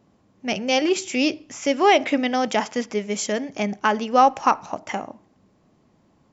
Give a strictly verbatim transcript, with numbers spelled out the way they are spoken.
McNally Street Civil and Criminal Justice Division and Aliwal Park Hotel